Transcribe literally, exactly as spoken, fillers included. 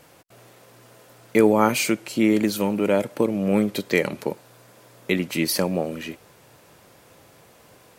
Eu acho que eles vão durar por muito tempo, ele disse ao monge.